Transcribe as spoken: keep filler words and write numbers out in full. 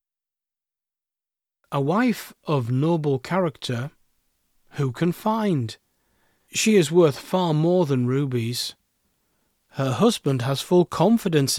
A wife of noble character who can find? She is worth far more than rubies. Her husband has full confidence